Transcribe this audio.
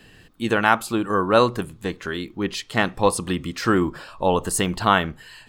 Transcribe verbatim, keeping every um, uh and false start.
either an absolute or a relative victory, which can't possibly be true all at the same time.